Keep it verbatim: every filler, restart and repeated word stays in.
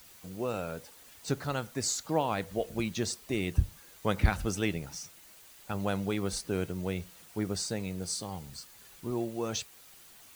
word to kind of describe what we just did when Kath was leading us and when we were stood and we, we were singing the songs. We were worshiping.